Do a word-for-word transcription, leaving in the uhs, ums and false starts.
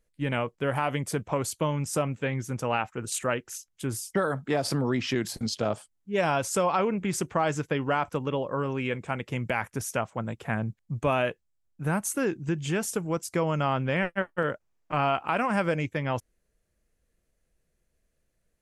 you know, they're having to postpone some things until after the strikes, which is sure. Yeah. Some reshoots and stuff. Yeah. So I wouldn't be surprised if they wrapped a little early and kind of came back to stuff when they can. But that's the, the gist of what's going on there. Uh, I don't have anything else